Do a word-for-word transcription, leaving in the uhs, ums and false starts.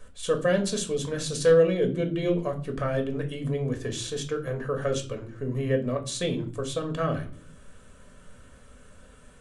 Sir Francis was necessarily a good deal occupied in the evening with his sister and her husband, whom he had not seen for some time.